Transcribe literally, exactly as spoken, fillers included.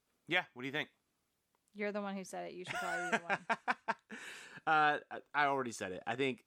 Yeah, what do you think? You're the one who said it. You should probably be the one. uh, I already said it. I think